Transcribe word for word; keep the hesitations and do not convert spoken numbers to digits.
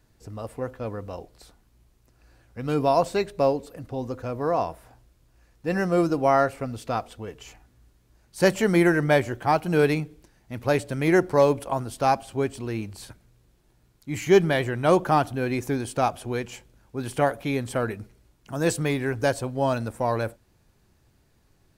It's the muffler cover bolts. Remove all six bolts and pull the cover off. Then remove the wires from the stop switch. Set your meter to measure continuity and place the meter probes on the stop switch leads. You should measure no continuity through the stop switch with the start key inserted. On this meter, that's a one in the far left.